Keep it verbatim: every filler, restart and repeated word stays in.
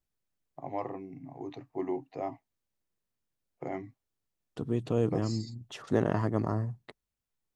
أمرن ووتر بولو وبتاع، فاهم؟ طب ايه، طيب يا بس عم تشوف لنا اي حاجة معاه.